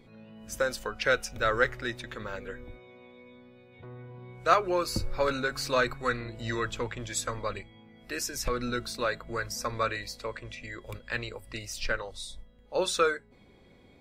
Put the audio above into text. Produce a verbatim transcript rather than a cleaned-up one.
stands for Chat Directly to Commander. That was how it looks like when you are talking to somebody. This is how it looks like when somebody is talking to you on any of these channels. Also,